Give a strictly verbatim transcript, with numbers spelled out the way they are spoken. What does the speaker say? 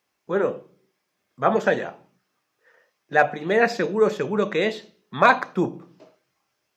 Bueno, vamos allá. La primera seguro, seguro que es Maktub.